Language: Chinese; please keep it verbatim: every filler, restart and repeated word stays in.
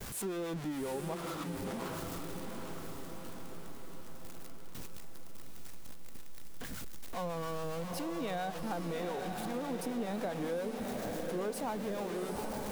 是旅游吗？呃，今年还没有，因为我今年感觉，比如说夏天，我就